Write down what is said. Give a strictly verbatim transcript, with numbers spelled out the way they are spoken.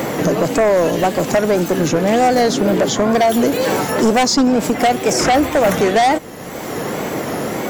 Pues costó, va a costar veinte millones de dólares, una inversión grande, y va a significar que Salta va a quedar